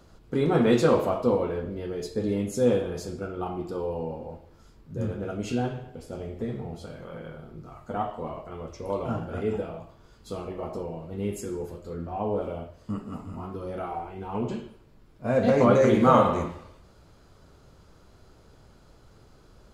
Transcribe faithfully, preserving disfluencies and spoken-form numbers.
Prima invece ho fatto le mie esperienze sempre nell'ambito del, mm. della Michelin, per stare in tema, da Cracovia a Cannavacciuolo, a Breda, sono arrivato a Venezia dove ho fatto il Bauer mm-hmm. quando era in auge. Eh, e bei, poi bei prima... Ricordi.